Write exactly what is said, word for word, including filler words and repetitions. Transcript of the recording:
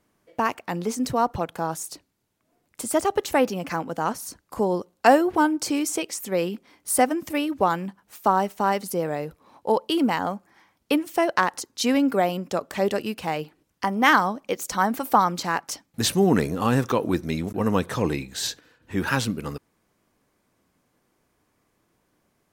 back and listen to our podcast. To set up a trading account with us, call oh one two six three, seven three one, five five zero or email info at dewingrain dot co dot uk. And now it's time for Farm Chat. This morning I have got with me one of my colleagues who hasn't been on the